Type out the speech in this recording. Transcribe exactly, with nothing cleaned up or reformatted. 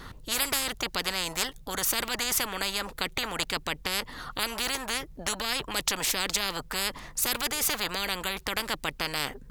இரண்டாயிரத்தி பதினைந்தில் ஒரு சர்வதேச முனையம் கட்டி முடிக்கப்பட்டு அங்கிருந்து துபாய் மற்றும் ஷார்ஜாவுக்கு சர்வதேச விமானங்கள் தொடங்கப்பட்டன.